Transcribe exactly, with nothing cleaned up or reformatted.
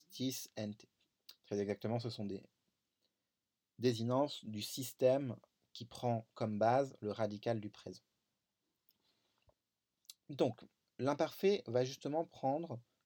sys ent. Très exactement, ce sont des désinences du système qui prend comme base le radical du présent. Donc, l'imparfait va justement prendre